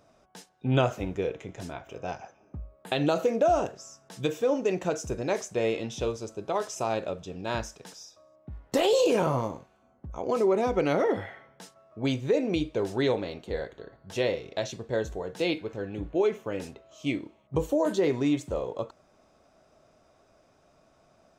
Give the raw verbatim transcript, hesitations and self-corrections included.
Nothing good can come after that. And nothing does. The film then cuts to the next day and shows us the dark side of gymnastics. Damn! I wonder what happened to her. We then meet the real main character, Jay, as she prepares for a date with her new boyfriend, Hugh. Before Jay leaves though, a